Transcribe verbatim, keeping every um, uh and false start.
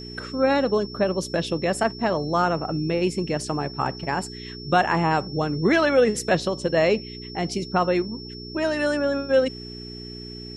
incredible, incredible special guests. I've had a lot of amazing guests on my podcast, but I have one really, really special today, and she's probably really, really, really, really